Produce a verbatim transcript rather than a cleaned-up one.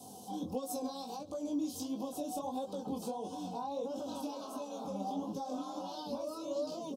Você não é rapper nem M C, você é só um rapper cuzão. Aí, segue, você entende no caminho, mas sem ninguém.